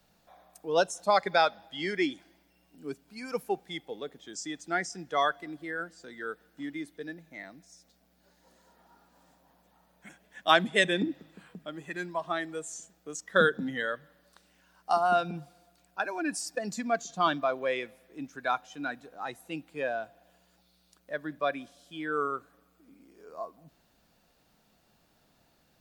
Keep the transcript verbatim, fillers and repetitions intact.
Well, let's talk about beauty with beautiful people. Look at you. See, it's nice and dark in here, so your beauty has been enhanced. I'm hidden. I'm hidden behind this, this curtain here. Um, I don't want to spend too much time by way of introduction. I, I think uh, everybody here, uh,